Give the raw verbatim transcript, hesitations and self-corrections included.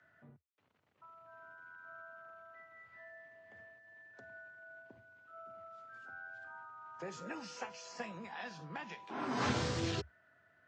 There's no such thing as magic.